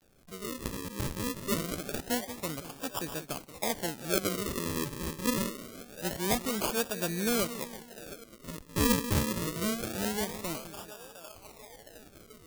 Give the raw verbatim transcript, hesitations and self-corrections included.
From the clutches of the awful living. There's nothing short of a miracle.